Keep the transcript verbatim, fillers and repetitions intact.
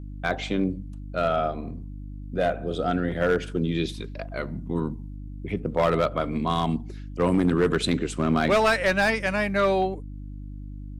action um, that was unrehearsed when you just uh, were hit the part about my mom, throw him in the river, sink or swim. I, well, I, and I and I know